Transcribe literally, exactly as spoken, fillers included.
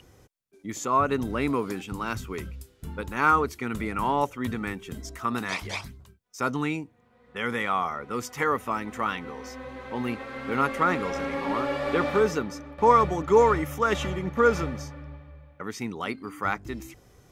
You saw it in Lamo-Vision last week, but now it's going to be in all three dimensions, coming at you. Suddenly, there they are, those terrifying triangles. Only, they're not triangles anymore. They're prisms. Horrible, gory, flesh-eating prisms. Ever seen light refracted through